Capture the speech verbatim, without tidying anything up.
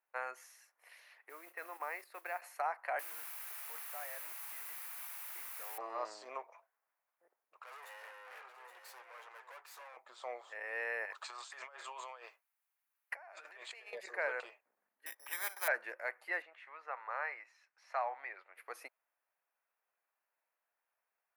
mas eu entendo mais sobre assar a carne do que cortar ela em si. Então... Assim, no, no caso, os temperos do que você manja, mas qual que são, que são os, é... os que vocês mais usam aí? Cara, depende, cara. De, de verdade, aqui a gente usa mais sal mesmo, tipo assim,